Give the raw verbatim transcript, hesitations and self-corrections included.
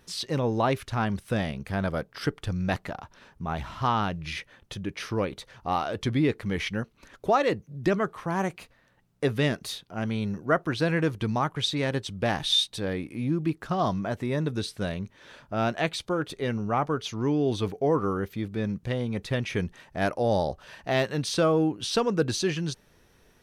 in a lifetime thing, kind of a trip to Mecca, my Hajj to Detroit, uh, to be a commissioner. Quite a democratic event. I mean, representative democracy at its best. Uh, you become, at the end of this thing, uh, an expert in Robert's Rules of Order if you've been paying attention at all. And, and so some of the decisions